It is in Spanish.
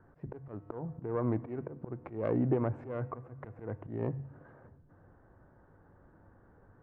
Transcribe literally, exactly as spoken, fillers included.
Sí te faltó, debo admitirte, porque hay demasiadas cosas que hacer aquí, ¿eh?